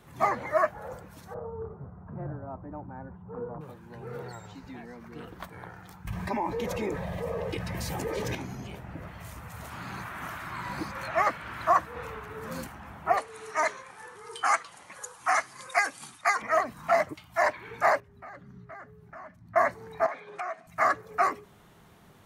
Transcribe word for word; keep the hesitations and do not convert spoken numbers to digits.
her up, it don't matter if she comes off of the roll. She's doing real good. Come on, get scared. Get to yourself, get scared.